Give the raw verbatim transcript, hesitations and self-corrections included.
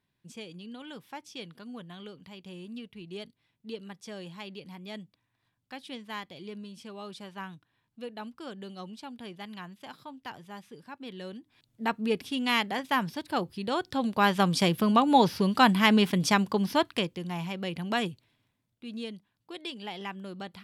trệ những nỗ lực phát triển các nguồn năng lượng thay thế như thủy điện, điện mặt trời hay điện hạt nhân. Các chuyên gia tại Liên minh châu Âu cho rằng việc đóng cửa đường ống trong thời gian ngắn sẽ không tạo ra sự khác biệt lớn, đặc biệt khi Nga đã giảm xuất khẩu khí đốt thông qua dòng chảy phương Bắc một xuống còn hai mươi phần trăm công suất kể từ ngày hai mươi bảy tháng bảy. Tuy nhiên, quyết định lại làm nổi bật